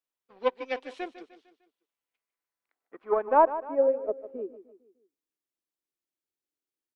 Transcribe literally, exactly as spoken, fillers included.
looking at the symptoms. If you are not feeling a peace,